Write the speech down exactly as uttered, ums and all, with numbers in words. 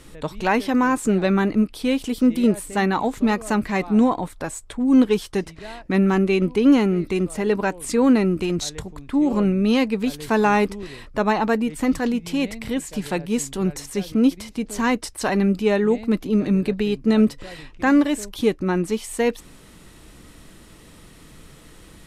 Doch gleichermaßen, wenn man im kirchlichen Dienst seine Aufmerksamkeit nur auf das Tun richtet, wenn man den Dingen, den Zelebrationen, den Strukturen mehr Gewicht verleiht, dabei aber die Zentralität Christi vergisst und sich nicht die Zeit zu einem Dialog mit ihm im Gebet nimmt, dann riskiert man sich selbst